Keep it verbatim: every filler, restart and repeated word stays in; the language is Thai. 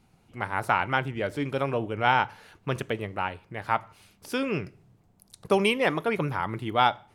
มหาศาลมากทีเดียวซึ่งก็ต้องดูกันว่ามันจะเป็นอย่างไรนะครับซึ่งตรงนี้เนี่ยมันก็มีคำถามบางทีว่า